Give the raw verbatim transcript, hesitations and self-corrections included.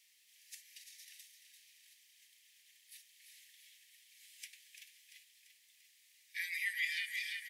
And here we have, we have